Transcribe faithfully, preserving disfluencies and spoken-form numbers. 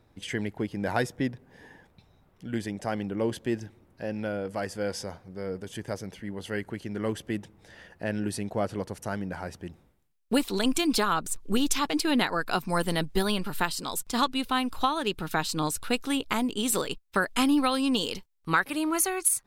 extremely quick in the high speed, losing time in the low speed, and uh, vice versa. The, the two thousand three was very quick in the low speed and losing quite a lot of time in the high speed. With LinkedIn Jobs, we tap into a network of more than a billion professionals to help you find quality professionals quickly and easily for any role you need. Marketing wizards?